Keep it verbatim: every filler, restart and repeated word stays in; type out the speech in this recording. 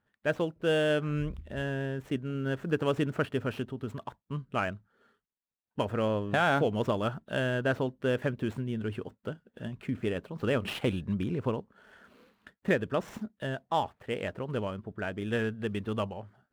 Det er solgt uh, uh, siden, dette var siden første i første to tusen atten, la jeg inn. Bare for å ja, ja. få med oss alle. Uh, det er solgt uh, fem tusen ni hundre tjueåtte uh, Q fire e-tron, så det er jo en sjelden bil i forhold. Tredjeplass, uh, A tre e-tron, det var jo en populær bil, det, det begynte jo å dabbe av.